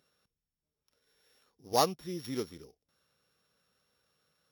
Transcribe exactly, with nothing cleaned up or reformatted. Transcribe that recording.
one three zero zero